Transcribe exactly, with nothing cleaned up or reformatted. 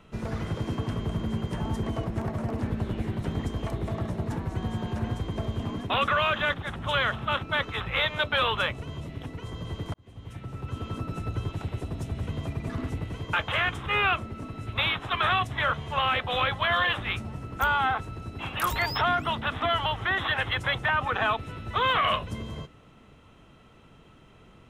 All garage exits clear. Suspect is in the building. I can't see him! Need some help here, Flyboy. Where is he? Uh, you can toggle to thermal vision if you think that would help. Oh!